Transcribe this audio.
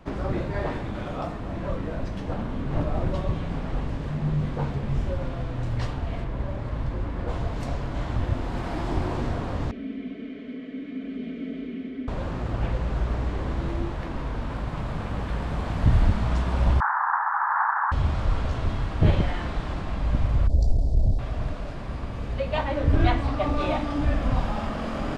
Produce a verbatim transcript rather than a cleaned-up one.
Liga hay được